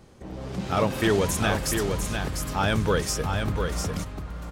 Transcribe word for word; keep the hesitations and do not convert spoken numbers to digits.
I don't fear what's next. I don't fear what's next. I embrace it. I embrace it.